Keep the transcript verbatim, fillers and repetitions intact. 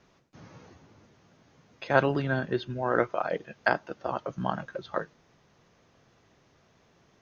Catalina is mortified at the thought of Monica's heart.